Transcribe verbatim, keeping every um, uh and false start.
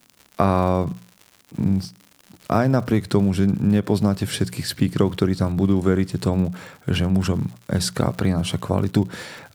A aj napriek tomu, že nepoznáte všetkých speakerov, ktorí tam budú, veríte tomu, že mužom bodka es ká prináša kvalitu